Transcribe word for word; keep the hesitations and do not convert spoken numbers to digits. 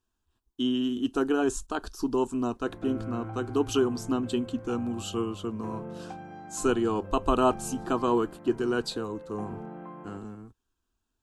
I, i ta gra jest tak cudowna, tak piękna, tak dobrze ją znam dzięki temu, że, że no serio, paparazzi kawałek kiedy leciał, to